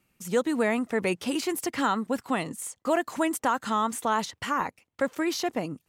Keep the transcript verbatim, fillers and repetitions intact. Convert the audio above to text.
you'll be wearing for vacations to come with Quince. Go to quince.com slash pack for free shipping